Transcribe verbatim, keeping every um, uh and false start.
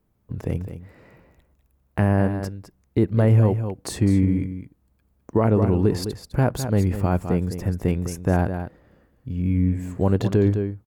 thing. And it may help to write a little list, perhaps maybe five things, ten things that you've wanted to do